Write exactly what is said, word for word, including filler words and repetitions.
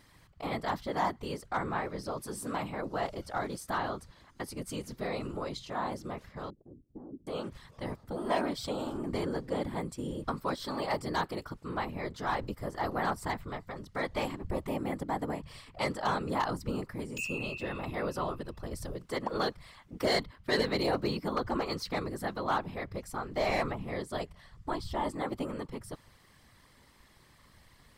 And after that, these are my results. This is my hair wet. It's already styled. As you can see, it's very moisturized. My curls are bouncing. They're flourishing. They look good, hunty. Unfortunately, I did not get a clip of my hair dry because I went outside for my friend's birthday. Happy birthday, Amanda, by the way. And um, yeah, I was being a crazy teenager and my hair was all over the place, so it didn't look good for the video. But you can look on my Instagram because I have a lot of hair pics on there. My hair is like moisturized and everything in the pics.